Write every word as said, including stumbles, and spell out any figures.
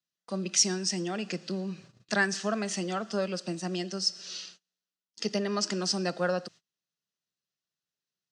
convicción, Señor, y que tú transformes, Señor, todos los pensamientos que tenemos que no son de acuerdo a tu